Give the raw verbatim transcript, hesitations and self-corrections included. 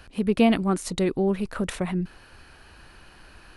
He began at once to do all he could for him.